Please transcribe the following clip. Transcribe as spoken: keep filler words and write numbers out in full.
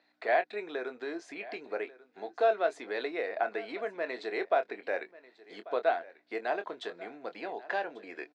கேட்டரிங்ல இருந்து சீட்டிங் வரை முக்கால்வாசி வேலைய அந்த ஈவென்ட் மேனேஜரே பார்த்துக்கிட்டாரு. இப்பதான் என்னால கொஞ்சம் நிம்மதியா உட்கார முடியுது.